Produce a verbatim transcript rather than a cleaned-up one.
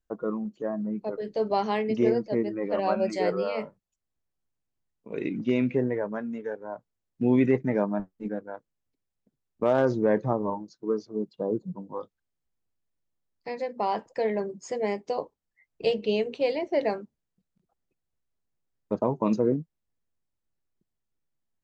करूं क्या नहीं अभी करूं। तो बाहर निकलो गेम तो तबीयत खेलने का खराब मन हो नहीं कर जानी है। रहा। वही गेम खेलने का मन नहीं कर रहा। मूवी देखने का मन नहीं कर रहा। बस बैठा हुआ हूँ, सुबह सुबह क्या ही करूंगा। अरे बात कर लो मुझसे, मैं तो एक गेम खेले फिर हम। बताओ कौन सा गेम।